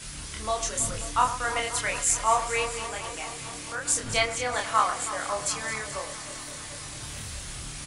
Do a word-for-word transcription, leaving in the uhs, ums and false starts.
Tumultuously, off for a minute's race, all bravely leg again. Works of Denzil and Hollis, their ulterior goal.